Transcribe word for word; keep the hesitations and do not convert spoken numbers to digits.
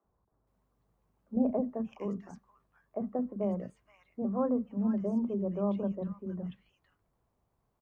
Mi estas kulpa, estas vere; mi volis min venĝi je duobla perfido.